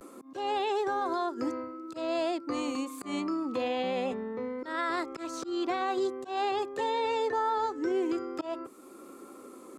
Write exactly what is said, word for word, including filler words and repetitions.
手を打って結んで、また開いて手を打って、